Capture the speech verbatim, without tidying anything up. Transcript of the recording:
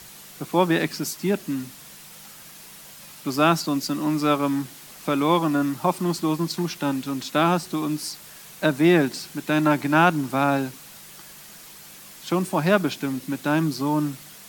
bevor wir existierten. Du sahst uns in unserem verlorenen, hoffnungslosen Zustand und da hast du uns erwählt mit deiner Gnadenwahl, schon vorherbestimmt mit deinem Sohn